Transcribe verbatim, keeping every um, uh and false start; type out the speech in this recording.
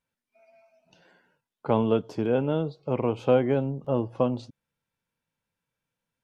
Com les sirenes arrosseguen el fons.